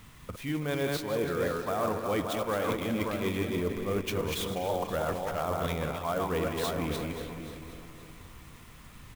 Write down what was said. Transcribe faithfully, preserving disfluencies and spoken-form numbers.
A few minutes later, a cloud of white spray indicated the approach of a small craft traveling at high rate of speed.